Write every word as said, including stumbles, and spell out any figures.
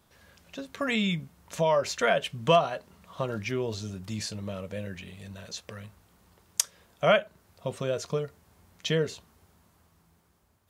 which is a pretty far stretch, but one hundred joules is a decent amount of energy in that spring. All right, hopefully that's clear. Cheers.